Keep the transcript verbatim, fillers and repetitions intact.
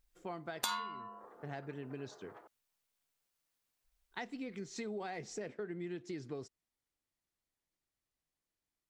Farm vaccine that had been administered. I think you can see why I said herd immunity is both